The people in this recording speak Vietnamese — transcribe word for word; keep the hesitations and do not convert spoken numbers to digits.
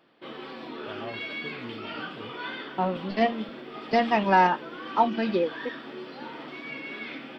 Ừ, nên nên rằng là ông phải dẹp cái